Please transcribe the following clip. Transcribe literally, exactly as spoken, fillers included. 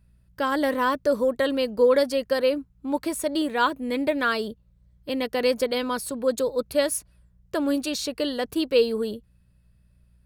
काल्ह राति होटल में गोड़ जे करे मूंखे सॼी राति निंड न आई। इन करे जॾहिं मां सुबुह जो उथियसि, त मुंहिंजी शिकिल लथी पेई हुई।